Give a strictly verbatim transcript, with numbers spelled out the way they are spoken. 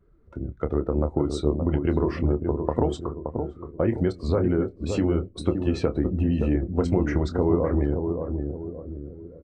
которые там находятся, были переброшены в Покровск, а их место заняли силы сто пятидесятой дивизии восьмой общевойсковой армии.